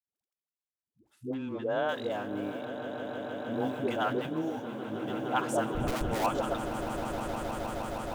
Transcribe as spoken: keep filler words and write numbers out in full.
الفيلم ده يعني ممكن أعتبره من أحسن الأفلام وعشرة